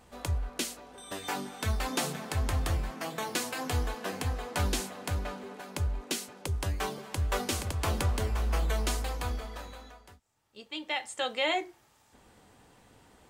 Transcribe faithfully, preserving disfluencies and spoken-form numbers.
You think that's still good?